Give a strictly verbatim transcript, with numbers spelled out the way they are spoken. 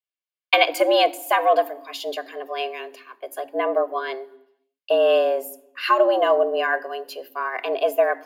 And it, to me, it's several different questions you're kind of laying on top. It's like, number one is, how do we know when we are going too far? And is there a